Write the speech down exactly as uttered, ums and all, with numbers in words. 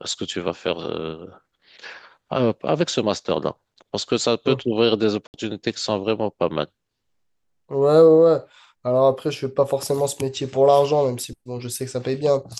ce que tu vas faire euh, euh, avec ce master-là. Parce que ça peut t'ouvrir des opportunités qui sont vraiment pas mal. Ouais, ouais, ouais. Alors après, je fais pas forcément ce métier pour l'argent, même si bon, je sais que ça paye bien.